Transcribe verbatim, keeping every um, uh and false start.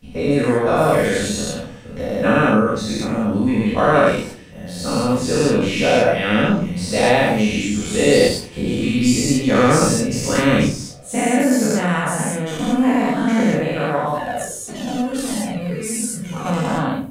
haters, that numbers become a moving target. Some facility shut down, staff issues persist. K B C Johnson explains. Citizens of Dallas have a twenty-five hundred behavioral office.